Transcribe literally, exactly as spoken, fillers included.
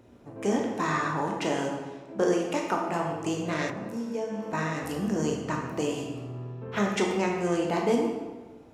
kết và hỗ trợ bởi các cộng đồng tị nạn, di dân và những người tầm tệ. Hàng chục ngàn người đã đến